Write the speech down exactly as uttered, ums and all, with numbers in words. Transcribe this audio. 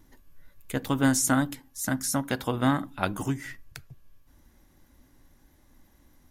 quatre-vingt-cinq, cinq cent quatre-vingts à Grue